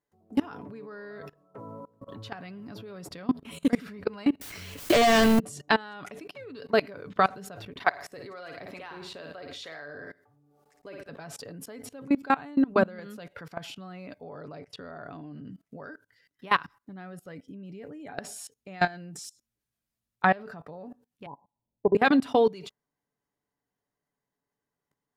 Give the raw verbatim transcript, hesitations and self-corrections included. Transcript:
yeah, we were chatting as we always do, very frequently. And um, I think you like brought this up through text that you were like, I think yeah. we should like share like the best insights that we've gotten, whether mm-hmm. it's like professionally or like through our own work. Yeah. And I was like, immediately, yes. And I have a couple. Yeah. But we haven't told each